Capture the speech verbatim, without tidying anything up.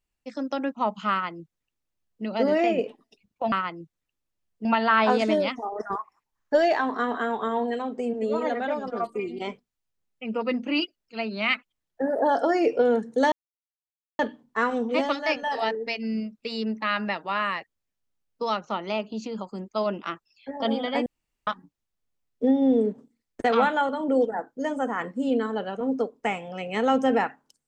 ที่ขึ้นต้นด้วยพอพานหนูอาจจะเอ้ยแต่งพวงพานพวงมาลัยเอาชื่ออะไรเงี้ยเขาเนาะเฮ้ยเอาเอาเอาเอางั้นเอาธีมนี้หรือว่าอาจจะแต่งเราไม่ต้องกำหนตัวเป็นดสีไงแต่งตัวเป็นพริกอะไรเงี้ยเออเออเอ้ยเออเลิศเอาให้เลิศเขาแต่งตัวเลิศเลิศอันนี้เป็นธีมตามแบบว่าตัวอักษรแรกที่ชื่อเขาขึ้นต้นอ่ะเออตอนนี้เราได้เอออันอ่ะอืมแต่อ่ะว่าเราต้องดูแบบเรื่องสถานที่เนาะแล้วเราต้องตกแต่งอะไรเงี้ยเราจะแบบ